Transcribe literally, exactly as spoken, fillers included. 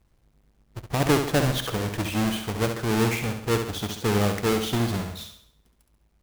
The paddle tennis court is used for recreational purposes throughout all seasons.